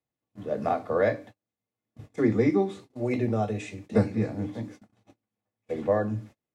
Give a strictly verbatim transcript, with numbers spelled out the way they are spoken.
Is that not correct? Three legals? We do not issue T. Yeah, I think so. Beg your pardon?